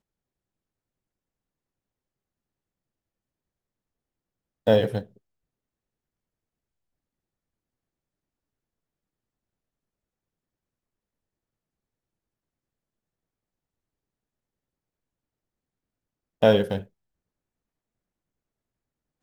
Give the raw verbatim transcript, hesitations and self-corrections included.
ايوه فاهم. ايوه فاهم.